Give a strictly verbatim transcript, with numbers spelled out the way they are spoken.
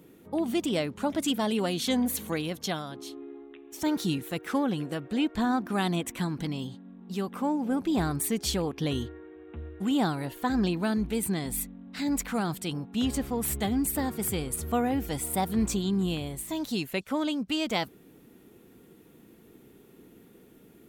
or video property valuations free of charge. Thank you for calling the Blue Pearl Granite Company. Your call will be answered shortly. We are a family-run business, handcrafting beautiful stone surfaces for over seventeen years. Thank you for calling Beardev.